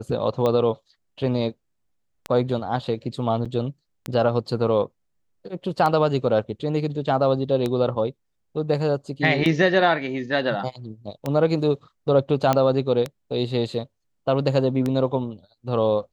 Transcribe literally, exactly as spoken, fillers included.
আছে, অথবা ধরো ট্রেনে কয়েকজন আসে, কিছু মানুষজন যারা হচ্ছে ধরো একটু চাঁদাবাজি করে আর কি, ট্রেনে কিন্তু চাঁদাবাজিটা রেগুলার হয়। তো দেখা যাচ্ছে কি, হ্যাঁ, হিজড়া যারা আর কি, হিজড়া যারা। হ্যাঁ হ্যাঁ হ্যাঁ, ওনারা কিন্তু ধরো একটু চাঁদাবাজি করে, তো এসে এসে তারপর দেখা যায় বিভিন্ন রকম ধরো